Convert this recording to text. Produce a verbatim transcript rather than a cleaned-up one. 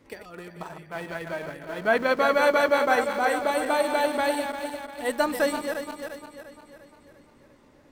भाई भाई भाई भाई भाई भाई भाई भाई भाई भाई भाई भाई भाई भाई भाई भाई एकदम सही।